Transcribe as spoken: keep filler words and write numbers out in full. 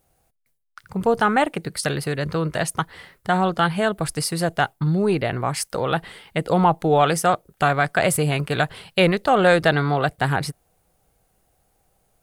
Kun puhutaan merkityksellisyyden tunteesta, tämä halutaan helposti sysätä muiden vastuulle, että oma puoliso tai vaikka esihenkilö ei nyt ole löytänyt mulle tähän